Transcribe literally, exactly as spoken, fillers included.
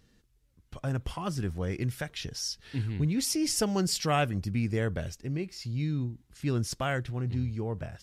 in a positive way, infectious. Mm-hmm. When you see someone striving to be their best, it makes you feel inspired to want to do your best.